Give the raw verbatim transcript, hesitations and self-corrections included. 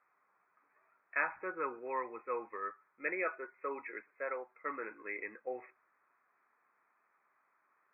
After the war was over, many of the soldiers settled permanently in Ulft.